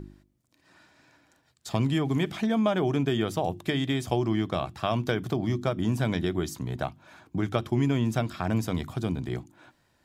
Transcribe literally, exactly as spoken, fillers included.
전기요금이 팔 년 만에 오른 데 이어서 업계 일 위 서울우유가 다음 달부터 우유값 인상을 예고했습니다. 물가 도미노 인상 가능성이 커졌는데요.